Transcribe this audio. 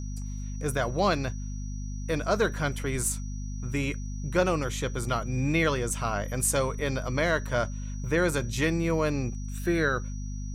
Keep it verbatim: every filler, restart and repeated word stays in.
is that, one, in other countries, the gun ownership is not nearly as high. And so in America, there is a genuine fear